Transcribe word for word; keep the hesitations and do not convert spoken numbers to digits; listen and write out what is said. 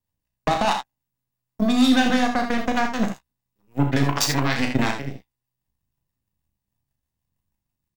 Baka, humingi mamaya ang papenta natin. Problema kasi mga natin eh.